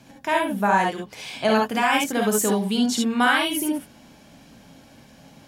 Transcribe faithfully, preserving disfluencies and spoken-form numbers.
Carvalho. Ela traz para você, ouvinte, mais informações